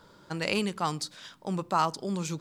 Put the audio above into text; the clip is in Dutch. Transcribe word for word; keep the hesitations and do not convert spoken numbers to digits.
Aan de ene kant om bepaald onderzoek